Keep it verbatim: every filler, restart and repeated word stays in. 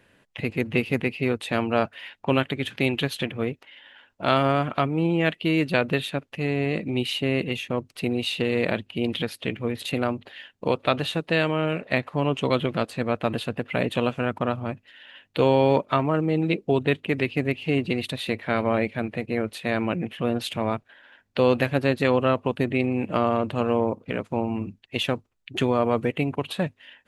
থেকে দেখে দেখেই হচ্ছে আমরা কোনো একটা কিছুতে ইন্টারেস্টেড হই। আহ, আমি আর কি যাদের সাথে মিশে এসব জিনিসে আর কি ইন্টারেস্টেড হয়েছিলাম, ও তাদের সাথে আমার এখনো যোগাযোগ আছে বা তাদের সাথে প্রায় চলাফেরা করা হয়। তো আমার মেনলি ওদেরকে দেখে দেখে এই জিনিসটা শেখা বা এখান থেকে হচ্ছে আমার ইনফ্লুয়েন্সড হওয়া। তো দেখা যায় যে ওরা প্রতিদিন আহ ধরো এরকম এসব জুয়া বা বেটিং করছে,